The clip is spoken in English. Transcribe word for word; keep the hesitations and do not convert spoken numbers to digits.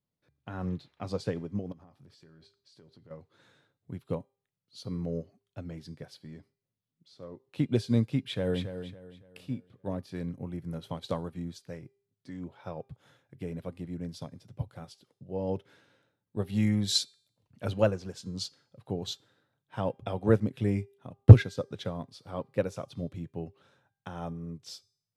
And as I say, with more than half of this series still to go, we've got some more amazing guests for you. So keep listening, keep sharing, sharing, sharing keep sharing. writing or leaving those five-star reviews. They do help. Again, if I give you an insight into the podcast world, reviews as well as listens, of course, help algorithmically, help push us up the charts, help get us out to more people. And